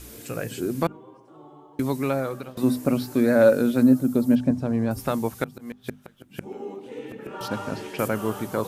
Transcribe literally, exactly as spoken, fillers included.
wczorajszy. I w ogóle od razu sprostuję, że nie tylko z mieszkańcami miasta, bo w każdym mieście także przy... Wczoraj było kilka osób.